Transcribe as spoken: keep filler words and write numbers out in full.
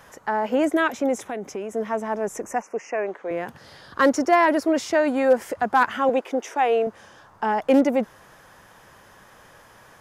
Uh, he is now actually in his twenties and has had a successful showing career. And today I just want to show you about how we can train uh, individuals